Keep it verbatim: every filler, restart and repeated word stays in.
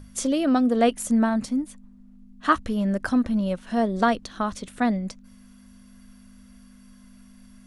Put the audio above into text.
Tilly among the lakes and mountains, happy in the company of her light-hearted friend.